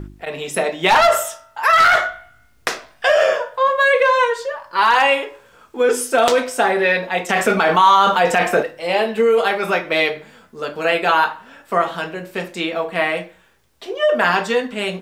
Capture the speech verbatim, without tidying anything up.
And he said, yes! Ah! Oh my gosh, I was so excited. I texted my mom, I texted Andrew. I was like, babe, look what I got for one hundred fifty, okay? Can you imagine paying